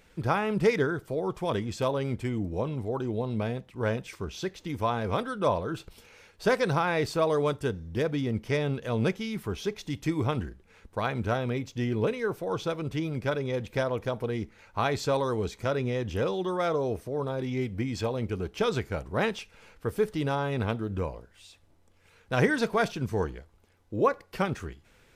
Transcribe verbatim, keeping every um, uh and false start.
Time Tater four twenty selling to one forty-one Ranch for six thousand five hundred dollars. Second high seller went to Debbie and Ken Elnicki for six thousand two hundred dollars. Primetime H D Linear four seventeen Cutting Edge Cattle Company. High seller was Cutting Edge Eldorado four ninety-eight B selling to the Chesacut Ranch for five thousand nine hundred dollars. Now here's a question for you. What country